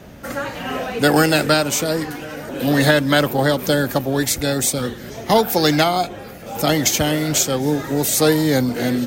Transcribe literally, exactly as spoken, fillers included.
that we're in that bad a shape when we had medical help there a couple weeks ago. So hopefully not. Things change, so we'll we'll see. And, and